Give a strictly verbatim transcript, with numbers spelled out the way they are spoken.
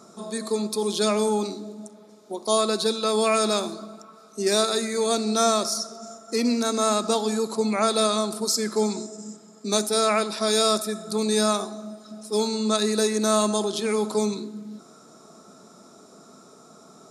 ربكم ترجعون. وقال جل وعلا: يا أيها الناس إنما بغيكم على أنفسكم متاع الحياة الدنيا ثم إلينا مرجعكم